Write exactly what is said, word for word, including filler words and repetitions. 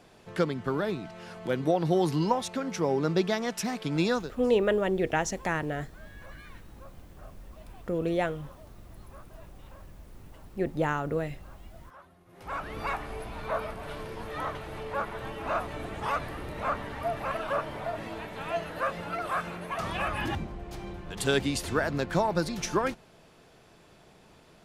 coming parade when one horse lost control and began attacking the other. พรุ่งนี้มันวันหยุดราชการนะรู้หรือยังหยุดยาวด้วยThe turkeys threatened the cop as he tried